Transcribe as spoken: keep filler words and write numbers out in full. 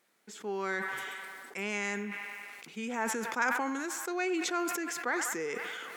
for, and he has his platform, and this is the way he chose to express it.